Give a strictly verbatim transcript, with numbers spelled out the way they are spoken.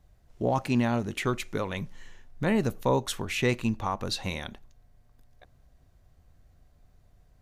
Walking out of the church building, many of the folks were shaking Papa's hand.